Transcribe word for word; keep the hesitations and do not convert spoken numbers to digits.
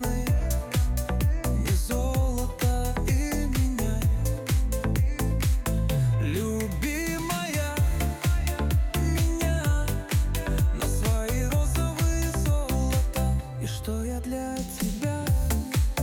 не золото и меняй. Любимая, меня на свои розовые золота. И что я для тебя